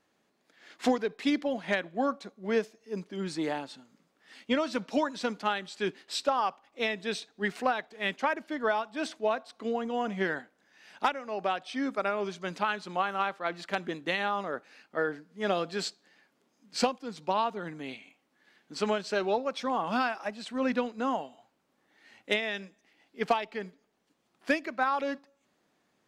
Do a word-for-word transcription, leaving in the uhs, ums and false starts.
For the people had worked with enthusiasm. You know, it's important sometimes to stop and just reflect and try to figure out just what's going on here. I don't know about you, but I know there's been times in my life where I've just kind of been down or, or you know, just something's bothering me. And someone said, well, what's wrong? Well, I just really don't know. And if I can think about it